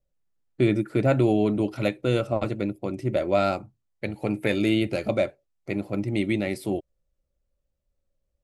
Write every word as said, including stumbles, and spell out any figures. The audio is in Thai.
คือคือถ้าดูดูคาแรคเตอร์เขาจะเป็นคนที่แบบว่าเป็นคนเฟรนลี่แต่ก็แบบเป็นคนที่มีวินัยสูง